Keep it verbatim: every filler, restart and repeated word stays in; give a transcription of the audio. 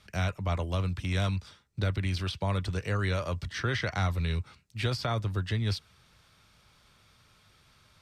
At about eleven p.m., deputies responded to the area of Patricia Avenue, just south of Virginia